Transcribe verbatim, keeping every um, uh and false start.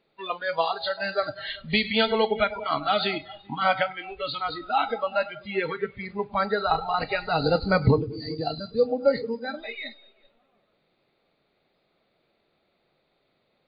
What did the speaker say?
लंबे वाल छड़ने सन बीबियां को लोग पढ़ांदा सी मैं आख्या मैनू दसना सी ला के बंदा जुत्ती इहो जे पीर नूं पांच हजार मार के आंदा हजरत मैं भुल गया इजाजत दिओ मुंडा शुरू कर लईए